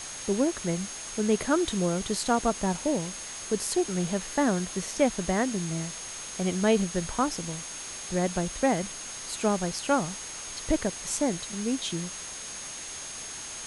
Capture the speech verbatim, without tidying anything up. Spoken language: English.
The workmen, when they come tomorrow to stop up that hole, would certainly have found the stiff abandoned there, and it might have been possible, thread by thread, straw by straw, to pick up the scent and reach you.